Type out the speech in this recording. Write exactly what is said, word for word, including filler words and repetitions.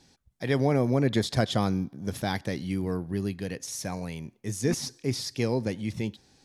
I did want to want to just touch on the fact that you were really good at selling. Is this a skill that you think